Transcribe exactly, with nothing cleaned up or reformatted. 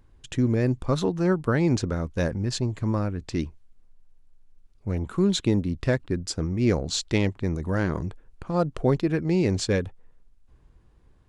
Two men puzzled their brains about that missing commodity. When Coonskin detected some meal stamped in the ground, Pod pointed at me and said,